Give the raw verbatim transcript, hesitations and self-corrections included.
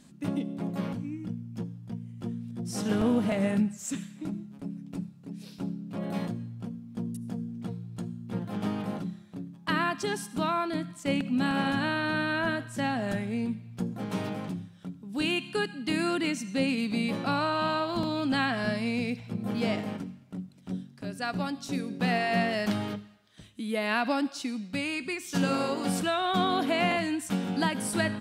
Slow hands. I just wanna take my time. We could do this, baby, all night. Yeah, 'cause I want you bad. Yeah, I want you, baby. Slow, slow hands, like sweat